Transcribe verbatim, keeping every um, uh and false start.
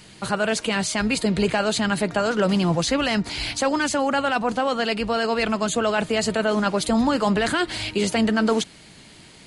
trabajadores que se han visto implicados sean afectados lo mínimo posible. Según ha asegurado la portavoz del equipo de gobierno, Consuelo García, se trata de una cuestión muy compleja y se está intentando buscar